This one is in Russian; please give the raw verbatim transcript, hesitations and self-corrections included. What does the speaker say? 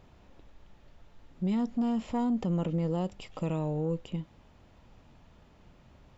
мятная фанта мармеладки караоке